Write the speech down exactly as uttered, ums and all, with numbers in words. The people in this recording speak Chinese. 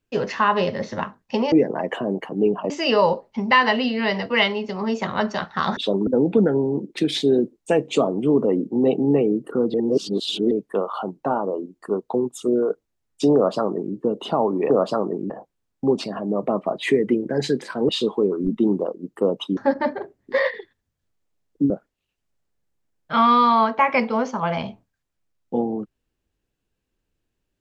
有差别的是吧？肯定远来看，肯定还是有很大的利润的，不然你怎么会想要转行？能不能就是在转入的那那一刻，就那只是一个很大的一个工资金额上的一个跳跃，金额上的一个目前还没有办法确定，但是尝试会有一定的一个提升的。哦，大概多少嘞？哦，